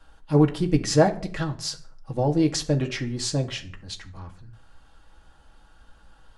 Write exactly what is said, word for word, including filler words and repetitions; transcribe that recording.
I would keep exact accounts of all the expenditure you sanctioned, Mister Boffin.